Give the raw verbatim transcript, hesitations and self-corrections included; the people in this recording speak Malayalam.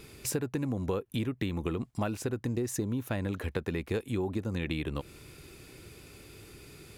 മത്സരത്തിന് മുമ്പ് ഇരു ടീമുകളും മത്സരത്തിന്റെ സെമി ഫൈനൽ ഘട്ടത്തിലേക്ക് യോഗ്യത നേടിയിരുന്നു.